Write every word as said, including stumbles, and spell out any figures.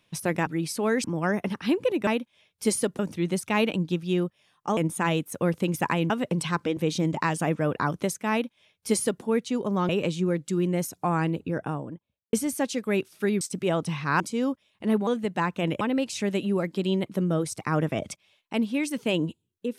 So I got resource more, and I'm going to guide to go through this guide and give you all insights or things that I love and tap envisioned as I wrote out this guide to support you along the way as you are doing this on your own. This is such a great free to be able to have too, and I love the back end. I want to make sure that you are getting the most out of it. And here's the thing. If